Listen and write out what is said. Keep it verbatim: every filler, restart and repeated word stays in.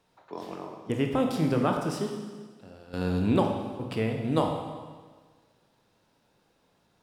Quoi, voilà. Il y avait pas un Kingdom Hearts aussi? Euh, non. Ok. Non.